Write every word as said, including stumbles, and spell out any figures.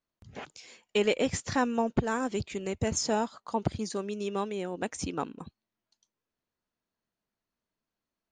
Il est extrêmement plat avec une épaisseur comprise au minimum et au maximum.